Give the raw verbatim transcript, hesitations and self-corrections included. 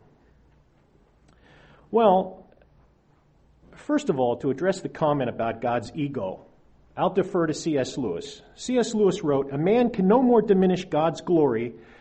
Well, first of all, to address the comment about God's ego, I'll defer to C S Lewis. C S Lewis wrote, "A man can no more diminish God's glory